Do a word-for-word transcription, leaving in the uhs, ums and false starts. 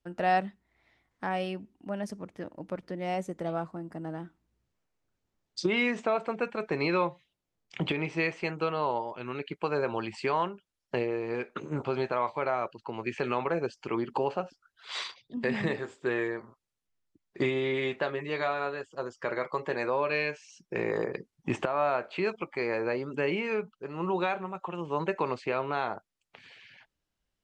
encontrar hay buenas oportu- oportunidades de trabajo en Canadá. Sí, está bastante entretenido. Yo inicié siendo no- en un equipo de demolición. eh, pues mi trabajo era, pues como dice el nombre, destruir cosas. Ujú. Este, y también llegaba a, des- a descargar contenedores. eh, y estaba chido porque de ahí, de ahí, en un lugar, no me acuerdo dónde, conocí a una